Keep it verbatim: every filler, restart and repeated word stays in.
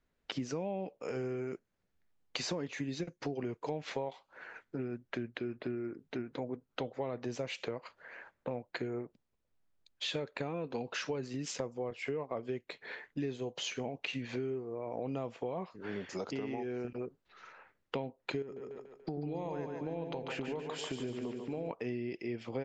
qu'ils ont, euh, qui sont utilisés pour le confort euh, de, de, de, de- donc, donc voilà, des acheteurs. Donc, euh, chacun donc choisit sa voiture avec les options qu'il veut euh, en avoir. Et Exactement. euh, donc, euh, pour moi, honnêtement, donc je vois que ce développement est, est